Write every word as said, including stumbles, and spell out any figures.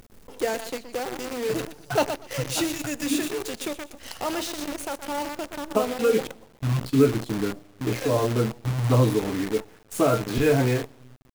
Gerçekten bilmiyorum. Şimdi de düşününce çok... Ama şimdi mesela Tarık Akan bana... Hatırlar içinde. Şu anda daha zor gibi. Sadece hani